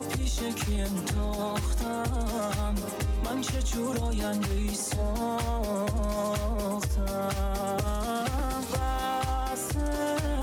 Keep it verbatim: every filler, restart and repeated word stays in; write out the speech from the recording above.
پیش کی انداختم من چه جور آینده‌ای ساختم.